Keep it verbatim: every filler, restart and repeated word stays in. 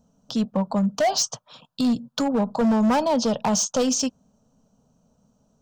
equipo con Test y tuvo como mánager a Stacey